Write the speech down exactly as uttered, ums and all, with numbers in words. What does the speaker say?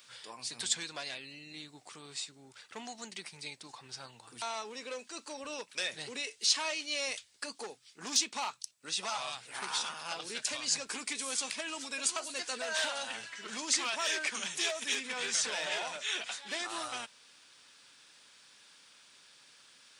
또 항상 또 저희도 많이 알리고 그러시고 그런 부분들이 굉장히 또 감사한 것 같아요. 아, 우리 그럼 끝곡으로 네. 우리 샤이니의 끝곡 루시파. 루시파. 아, 야, 우리 태민 씨가 그렇게 좋아해서 헬로 무대를 사고 냈다면 루시파를 띄워드리면서 네 분.